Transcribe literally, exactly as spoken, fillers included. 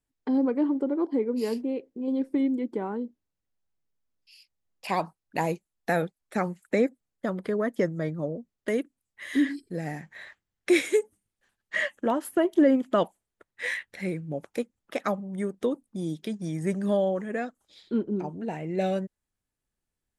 Ê, mà cái thông tin đó có thiệt không vậy? Nghe, nghe như phim vậy trời. Không, đây tao không tiếp. Trong cái quá trình mày ngủ tiếp là cái lót xét liên tục, thì một cái cái ông YouTube gì cái gì Jinho nữa đó, Ừ, ừ. ổng lại lên